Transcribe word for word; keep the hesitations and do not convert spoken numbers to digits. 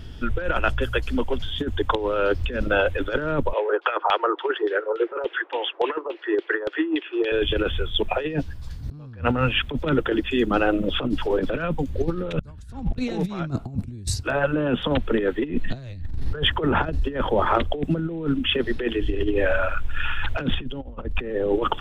البارح الحقيقه كما قلت سيادتك هو كان اضراب او ايقاف عمل في وجهي، لانه الاضراب في تونس منظم في بريافي في جلسات صباحيه. انا ما جو با لو كاليفي معناها نصنفوا اضراب ونقول سون بريافي اون بلوس. لا لا سون بريافي باش كل حد ياخذ حقه. من الاول مشى في بالي اللي هي انسيدون هكا وقف